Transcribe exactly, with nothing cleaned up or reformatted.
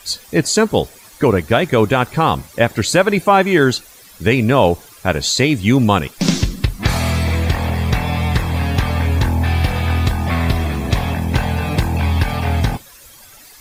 It's simple. Go to geico dot com. After seventy-five years, they know how to save you money.